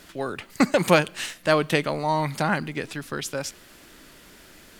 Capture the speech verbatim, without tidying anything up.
word. But that would take a long time to get through First Thessalonians.